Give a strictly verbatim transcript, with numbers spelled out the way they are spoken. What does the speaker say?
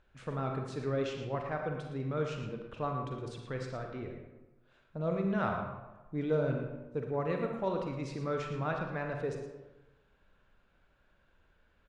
from our consideration what happened to the emotion that clung to the suppressed idea. And only now we learn that whatever quality this emotion might have manifested